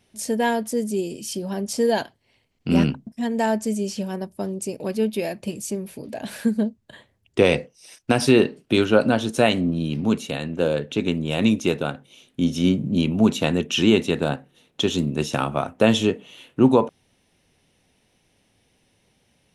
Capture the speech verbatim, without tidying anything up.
吃到自己喜欢吃的，然后嗯。看到自己喜欢的风景，我就觉得挺幸福的。对，那是比如说，那是在你目前的这个年龄阶段，以及你目前的职业阶段，这是你的想法。但是如果